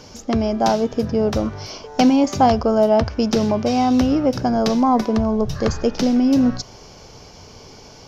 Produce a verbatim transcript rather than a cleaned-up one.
izlemeye davet ediyorum. Emeğe saygı olarak videomu beğenmeyi ve kanalıma abone olup desteklemeyi unutmayın.